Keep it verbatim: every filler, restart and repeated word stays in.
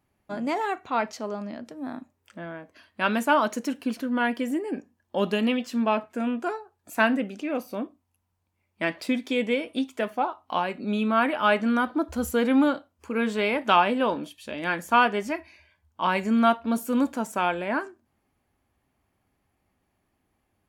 Neler parçalanıyor değil mi? Evet. Ya mesela Atatürk Kültür Merkezi'nin o dönem için baktığında sen de biliyorsun. Yani Türkiye'de ilk defa ay, mimari aydınlatma tasarımı projeye dahil olmuş bir şey. Yani sadece aydınlatmasını tasarlayan